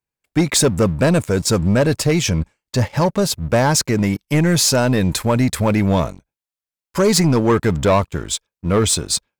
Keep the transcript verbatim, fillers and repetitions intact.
speaks of the benefits of meditation to help us bask in the inner sun in twenty twenty-one, praising the work of doctors, nurses,